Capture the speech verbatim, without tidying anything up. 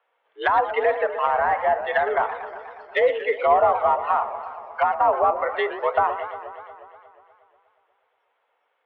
लाल किले से फहराया गया तिरंगा देश की गौरव गाथा गाता हुआ प्रतीत होता है।